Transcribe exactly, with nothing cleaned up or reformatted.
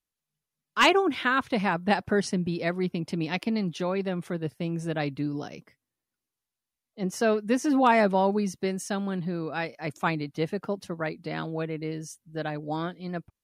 I don't have to have that person be everything to me. I can enjoy them for the things that I do like. And so this is why I've always been someone who I, I find it difficult to write down what it is that I want in a